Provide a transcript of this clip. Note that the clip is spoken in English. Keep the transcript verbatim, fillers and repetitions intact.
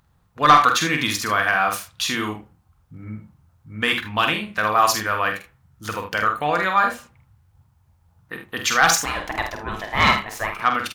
what opportunities do I have to m- make money that allows me to like live a better quality of life? It, it drastically. How much